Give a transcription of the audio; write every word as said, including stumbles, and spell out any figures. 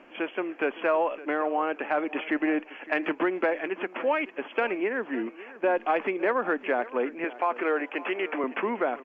system to sell marijuana, to have it distributed, and to bring back, and it's a quite a stunning interview that I think never hurt Jack Layton. His popularity continued to improve after